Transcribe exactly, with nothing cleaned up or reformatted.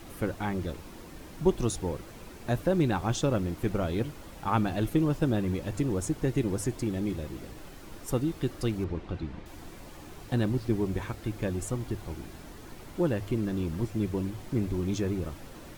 فرانجل. بطرسبورغ الثامن عشر من فبراير عام ألف وثمانمائة وستة وستين ميلاديا. صديقي الطيب القديم، أنا مذنب بحقك لصمت طويل، ولكنني مذنب من دون جريرة.